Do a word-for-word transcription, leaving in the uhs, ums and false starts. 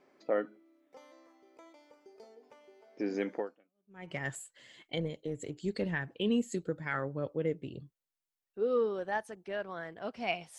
Start. This is important. My guess, and it is, if you could have any superpower, what would it be? Ooh, that's a good one. Okay,